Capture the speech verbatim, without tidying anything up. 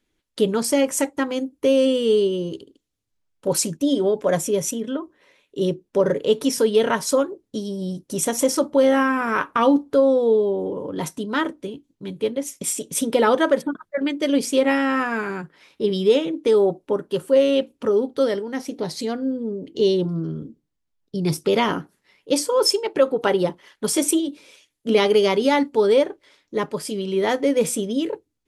que no sea exactamente positivo, por así decirlo, eh, por X o Y razón, y quizás eso pueda auto lastimarte, ¿me entiendes? Si- sin que la otra persona realmente lo hiciera evidente o porque fue producto de alguna situación em, inesperada. Eso sí me preocuparía. No sé si le agregaría al poder la posibilidad de decidir